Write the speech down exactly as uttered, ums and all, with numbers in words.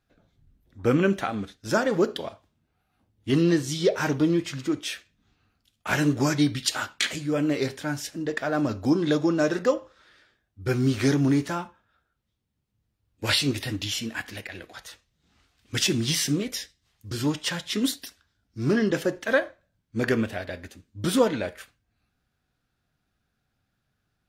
በምንም ተአምር ዛሬ ወጣው የነዚህ አርበኞች ልጆች አረንጓዴ ቢጫ ቀይዋና ኤርትራን ሰንደቅ ዓላማ ጎን ለጎን አድርገው በሚገርም ሁኔታ ዋሽንግተን ዲሲን አጥለቀለቋት መቼም ይህ ስሜት ብዙዎቻችን ውስጥ ምን እንደፈጠረ መገመት አያዳግትም ብዙ አላችሁ